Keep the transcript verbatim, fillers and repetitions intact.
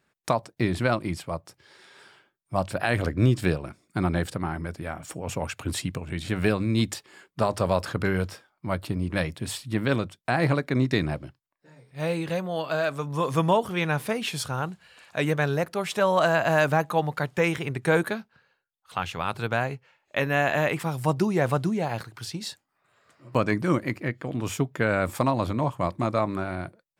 dat is wel iets wat, wat we eigenlijk niet willen. En dan heeft het te maken met ja, voorzorgsprincipe of zoiets. Je wil niet dat er wat gebeurt wat je niet weet. Dus je wil het eigenlijk er niet in hebben. Hey Raymond, uh, we, we, we mogen weer naar feestjes gaan. Uh, jij bent lector, stel uh, uh, wij komen elkaar tegen in de keuken. Glaasje water erbij. En uh, uh, ik vraag, wat doe jij? Wat doe jij eigenlijk precies? Wat ik doe? Ik, ik onderzoek uh, van alles en nog wat. Maar dan uh,